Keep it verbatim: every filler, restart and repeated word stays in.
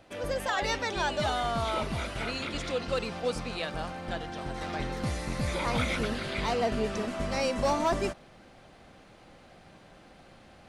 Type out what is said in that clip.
मुझे साड़ियाँ पहना दो। रील की स्टोरी को रीपोस्ट भी किया था करण जौहर ने भाई। Thank you, I love you to. नहीं बहुत ही